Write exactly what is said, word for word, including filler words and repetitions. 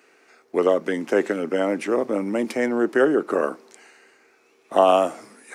without being taken advantage of, and maintain and repair your car. Uh,